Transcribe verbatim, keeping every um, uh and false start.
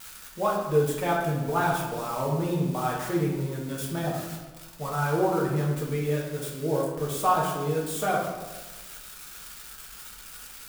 What does Captain Blasblow mean by treating me in this manner, when I ordered him to be at this wharf precisely at seven?